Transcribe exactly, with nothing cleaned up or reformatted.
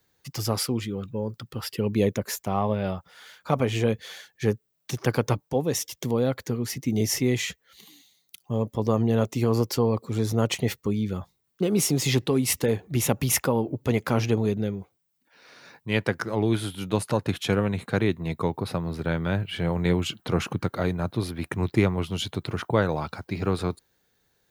si to zaslúži, lebo on to proste robí aj tak stále a chápeš, že, že taká tá povesť tvoja, ktorú si ty nesieš, podľa mňa na tých rozhodcov akože značne vplýva. Nemyslím si, že to isté by sa pískalo úplne každému jednému. Nie, tak Lewis dostal tých červených kariet niekoľko samozrejme, že on je už trošku tak aj na to zvyknutý a možno, že to trošku aj láka tých rozhodcov.